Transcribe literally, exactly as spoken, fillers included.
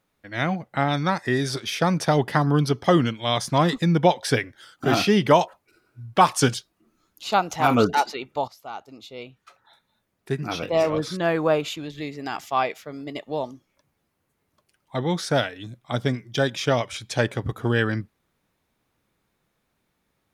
now, and that is Chantel Cameron's opponent last night in the boxing, because ah. she got battered. Chantel just absolutely bossed that, didn't she? Didn't she? There was no way she was losing that fight from minute one. I will say, I think Jake Sharp should take up a career in